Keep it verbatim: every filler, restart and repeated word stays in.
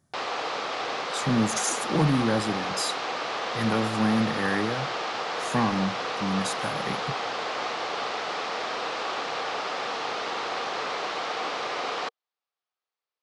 This removed forty residents and of land area from the municipality.